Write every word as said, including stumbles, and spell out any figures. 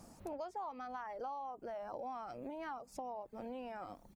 หนูก็สอบมาหลายรอบแล้วอ่ะไม่อยากสอบแล้วเนี่ย